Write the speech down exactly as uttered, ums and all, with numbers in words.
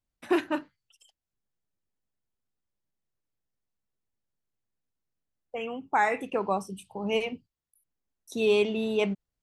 Tem um parque que eu gosto de correr, que ele é